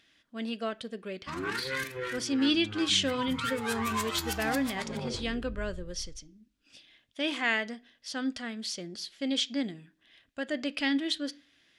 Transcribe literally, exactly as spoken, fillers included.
When he got to the great house, was immediately shown into the room in which the baronet and his younger brother were sitting. They had, some time since, finished dinner, but the decanters was